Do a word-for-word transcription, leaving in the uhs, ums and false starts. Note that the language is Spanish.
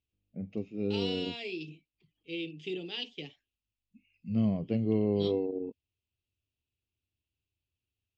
Entonces, Ay, eh, fibromialgia, no, ¿no? tengo